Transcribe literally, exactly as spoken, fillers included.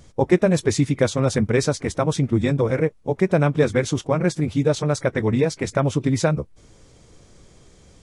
¿O qué tan específicas son las empresas que estamos incluyendo R? ¿O qué tan amplias versus cuán restringidas son las categorías que estamos utilizando?